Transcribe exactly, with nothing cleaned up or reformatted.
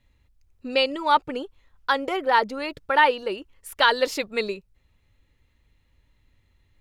ਮੈਨੂੰ ਆਪਣੀ ਅੰਡਰਗ੍ਰੈਜੁਏਟ ਪੜ੍ਹਾਈ ਲਈ ਸਕਾਲਰਸ਼ਿਪ ਮਿਲੀ।